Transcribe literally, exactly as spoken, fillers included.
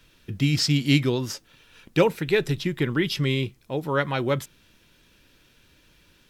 D C Eagles. Don't forget that you can reach me over at my website.